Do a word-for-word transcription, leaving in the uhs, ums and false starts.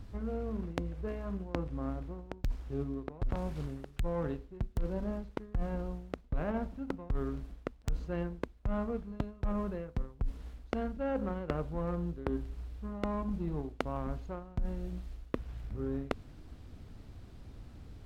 Lonely Ben was my beau, who were born in forty-six with an Esther L. After the birth of since I would live, I would ever. Since that night I've wandered from the old fireside. Break